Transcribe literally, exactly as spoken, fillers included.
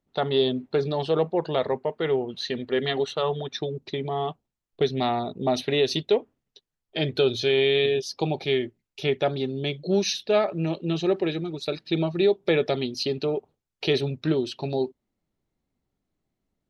También, pues no solo por la ropa, pero siempre me ha gustado mucho un clima pues más, más friecito. Entonces, como que, que también me gusta, no, no solo por eso me gusta el clima frío, pero también siento que es un plus, como